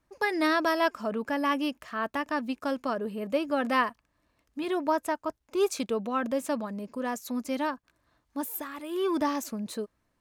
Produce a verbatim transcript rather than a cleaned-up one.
म नाबालखहरूका लागि खाताका विकल्पहरू हेर्दै गर्दा मेरो बच्चा कति छिटो बढ्दैछ भन्ने कुरा सोचेर म साह्रै उदास हुन्छु।